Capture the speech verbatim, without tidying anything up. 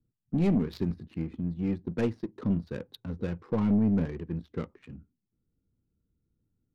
Numerous institutions use the basic concept as their primary mode of instruction.